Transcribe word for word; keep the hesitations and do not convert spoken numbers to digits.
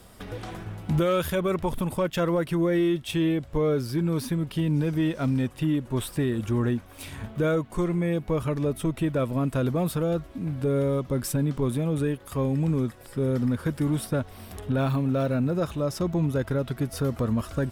د خیبر پختونخوا چارواکي وایي چې په ځینو سیمو کې نوي امنیتي پوستې جوړي. د کورمې په خړلڅو کې د افغان طالبان سره د پاکستاني پوځیانو ځای قومونو تر نښتې وروسته لا هم لاره نه ده خلاصه. په مذاکراتو کې څه پرمختګ